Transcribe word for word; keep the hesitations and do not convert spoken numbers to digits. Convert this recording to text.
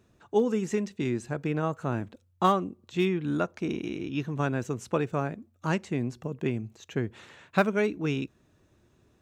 All these interviews have been archived. Aren't you lucky? You can find those on Spotify, iTunes, Podbean. It's true. Have a great week.